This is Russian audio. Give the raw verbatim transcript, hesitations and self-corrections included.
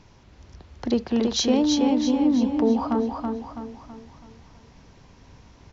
приключения винни пуха